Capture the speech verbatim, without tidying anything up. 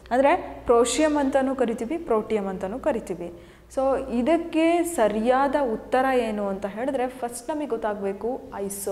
ಅಂದರೆ ಪ್ರೋಷಿಯಂ ಅಂತಲೂ ಕರಿತೀವಿ, ಪ್ರೋಟಿಯಂ ಅಂತಲೂ ಕರಿತೀವಿ. ಸೊ ಇದಕ್ಕೆ ಸರಿಯಾದ ಉತ್ತರ ಏನು ಅಂತ ಹೇಳಿದ್ರೆ ಫಸ್ಟ್ ನಮಗೆ ಗೊತ್ತಾಗಬೇಕು ಐಸೋ